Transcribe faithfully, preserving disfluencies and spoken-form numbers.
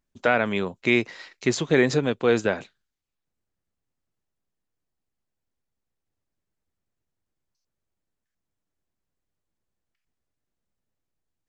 Contar, amigo, ¿qué, qué sugerencias me puedes dar?